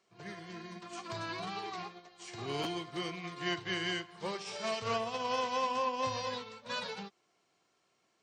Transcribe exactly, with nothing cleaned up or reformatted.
Çılgın gibi koşarak